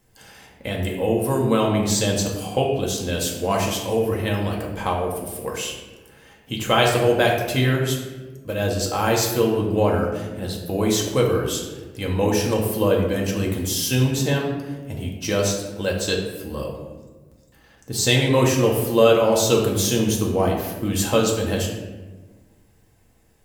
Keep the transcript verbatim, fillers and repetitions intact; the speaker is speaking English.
And the overwhelming sense of hopelessness washes over him like a powerful force. He tries to hold back the tears, but as his eyes fill with water and his voice quivers, the emotional flood eventually consumes him, and he just lets it flow. The same emotional flood also consumes the wife, whose husband has